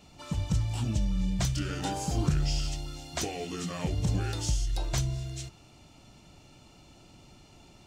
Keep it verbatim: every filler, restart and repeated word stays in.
Cool, daddy fresh, ballin' out west.